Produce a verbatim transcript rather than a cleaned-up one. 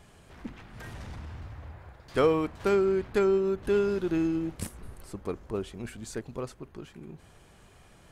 Super Pershing, nu știu de ce să-i cumpăra Super Pershing.